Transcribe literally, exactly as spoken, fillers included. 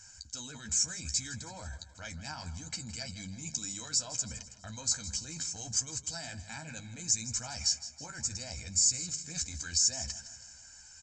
Delivered free to your door. Right now, you can get Uniquely Yours Ultimate, our most complete foolproof plan at an amazing price. Order today and save fifty percent.